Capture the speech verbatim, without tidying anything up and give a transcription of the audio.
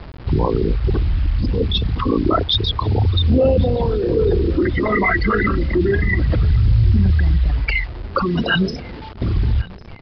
warrior lives and provides his calls. Return my traitors to me! Come with us.